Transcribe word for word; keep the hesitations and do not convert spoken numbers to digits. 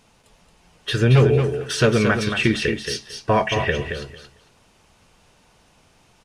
To the north, southern Massachusetts, Berkshire Hills.